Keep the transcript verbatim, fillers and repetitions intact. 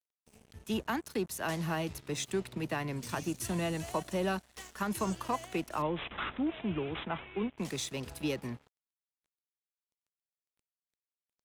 Die Antriebseinheit, bestückt mit einem traditionellen Propeller, kann vom Cockpit aus stufenlos nach unten geschwenkt werden.